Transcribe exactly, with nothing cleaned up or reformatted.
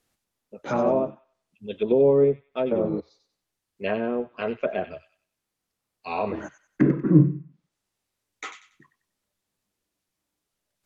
the power, and the glory are yours, now and forever. Amen.